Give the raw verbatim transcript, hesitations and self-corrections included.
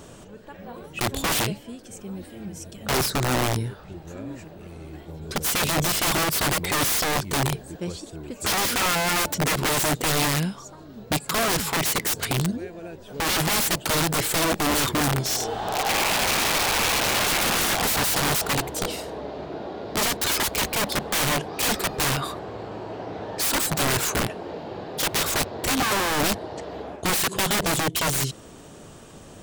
Je projet, un souvenir. Toutes ces vies différentes sont vécues en simultané. Différentes des voix intérieures, mais quand la foule s'exprime, la voix s'accorde des formes en harmonie. C'est un silence collectif. Il y a toujours quelqu'un qui parle quelque part, sauf dans la foule, qui est parfois tellement haute qu'on se croirait dans une pièce vide.